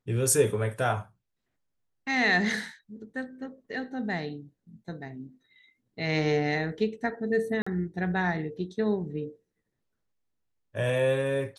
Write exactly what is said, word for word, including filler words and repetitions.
E você, como é que tá? É, eu tô, tô- eu tô bem, tô bem. É, o que que tá acontecendo no trabalho? O que que houve?